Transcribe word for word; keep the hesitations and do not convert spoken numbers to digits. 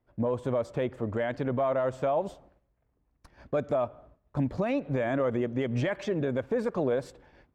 most of us take for granted about ourselves. But the complaint then, or the, the objection to the physicalist,